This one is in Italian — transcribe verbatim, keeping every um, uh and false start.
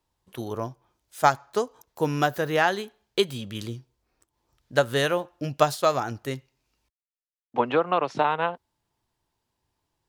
futuro fatto con materiali edibili. Davvero un passo avanti. Buongiorno Rossana.